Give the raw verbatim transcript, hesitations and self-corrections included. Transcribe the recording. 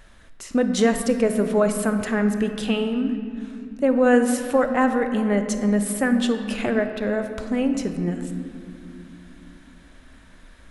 Majestic as the voice sometimes became, there was forever in it an essential character of plaintiveness.